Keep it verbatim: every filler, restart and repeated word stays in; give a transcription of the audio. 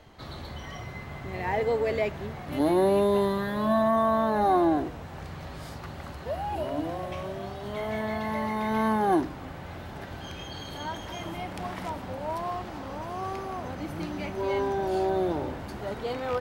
Mira, algo huele aquí. Sáquenme, por favor, no. No distingue quién. ¿De quién me voy?